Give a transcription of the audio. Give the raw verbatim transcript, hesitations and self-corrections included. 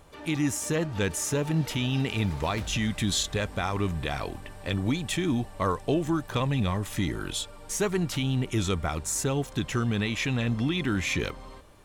It is said that seventeen invites you to step out of doubt, and we too are overcoming our fears. seventeen is about self-determination and leadership.